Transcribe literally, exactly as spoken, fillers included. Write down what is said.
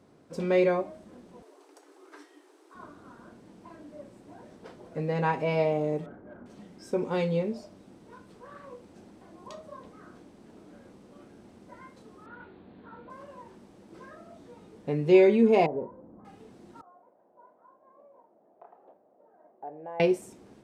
tomato. And then I add some onions. And there you have it. A nice